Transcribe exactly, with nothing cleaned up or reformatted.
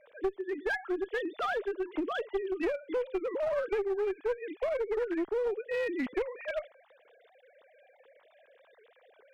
This is exactly the same size as the device in the episodes of the Mars Overworld twentieth part of the Early World, and you don't have